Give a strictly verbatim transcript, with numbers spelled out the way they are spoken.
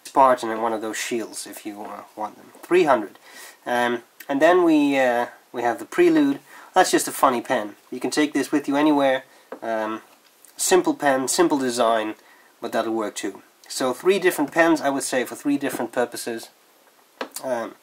Spartan and one of those shields if you uh, want them. three hundred. Um, and then we uh, we have the Prelude. That's just a funny pen. You can take this with you anywhere. Um, simple pen, simple design, but that'll work too. So three different pens, I would say, for three different purposes. Um,